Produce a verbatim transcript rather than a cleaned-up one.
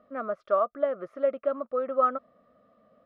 நம்ம ஸ்டாப்ல விசில் அடிக்காம போயிடுவானோ?